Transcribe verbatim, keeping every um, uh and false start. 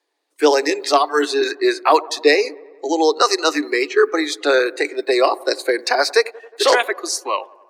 Filling in, Zombers is, is out today. A little, nothing nothing major, but he's uh, taking the day off. That's fantastic. The so, traffic was slow.